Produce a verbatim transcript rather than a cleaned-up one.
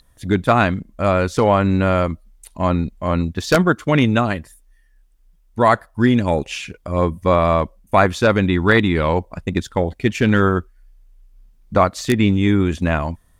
it's a good time. Uh, so on uh, on on December twenty-ninth, Brock Greenhalgh of uh, five seventy Radio, I think it's called Kitchener dot City News now,